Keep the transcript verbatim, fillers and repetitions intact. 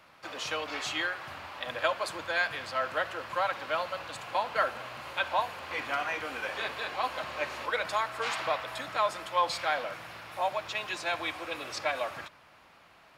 The show this year, and to help us with that is our Director of Product Development, Mister Paul Gardner. Hi, Paul. Hey, John. How you doing today? Good, good. Welcome. Thanks. We're going to talk first about the two thousand twelve Skylark. Paul, what changes have we put into the Skylark?